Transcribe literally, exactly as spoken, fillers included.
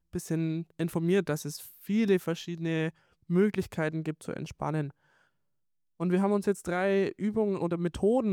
ein bisschen informiert, dass es viele verschiedene Möglichkeiten gibt zu entspannen. Und wir haben uns jetzt drei Übungen oder Methoden